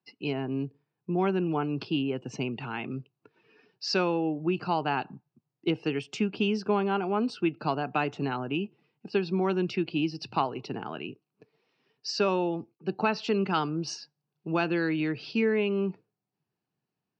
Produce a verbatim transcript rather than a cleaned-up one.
in more than one key at the same time. So we call that, if there's two keys going on at once, we'd call that bitonality. If there's more than two keys, it's polytonality. So the question comes whether you're hearing